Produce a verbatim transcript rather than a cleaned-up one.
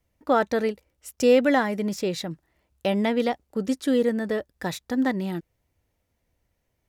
ക്വാർട്ടറിൽ സ്റ്റേബിൾ ആയതിനുശേഷം എണ്ണവില കുതിച്ചുയരുന്നത് കഷ്ടം തന്നെയാണ്.